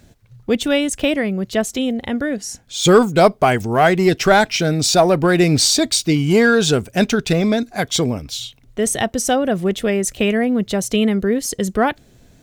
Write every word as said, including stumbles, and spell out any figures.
Which Way is Catering with Justine and Bruce. Served up by Variety Attractions, celebrating sixty years of entertainment excellence. This episode of Which Way is Catering with Justine and Bruce is brought